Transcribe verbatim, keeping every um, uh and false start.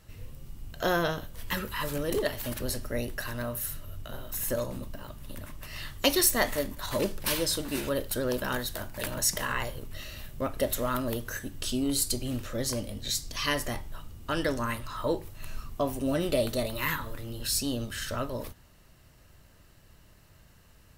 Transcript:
Uh, I, I really did. I think it was a great kind of uh, film about, you know, I guess that the hope, I guess, would be what it's really about, is about, you know, this guy who gets wrongly accused to be in prison and just has that underlying hope of one day getting out, and you see him struggle.